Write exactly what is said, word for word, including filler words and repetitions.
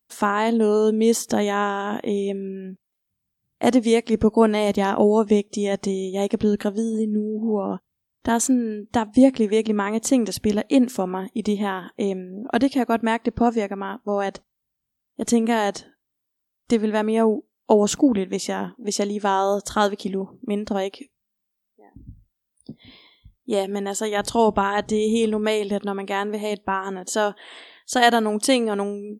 fejle noget? Mister jeg? Øhm, er det virkelig på grund af, at jeg er overvægtig, at øh, jeg ikke er blevet gravid endnu? Og der er, sådan, der er virkelig, virkelig mange ting, der spiller ind for mig i det her. Øhm, og det kan jeg godt mærke, det påvirker mig, hvor at jeg tænker, at det vil være mere overskueligt, hvis jeg, hvis jeg lige vejede tredive kilo mindre, ikke? Ja. Ja, men altså, jeg tror bare, at det er helt normalt, at når man gerne vil have et barn, at så, så er der nogle ting og nogle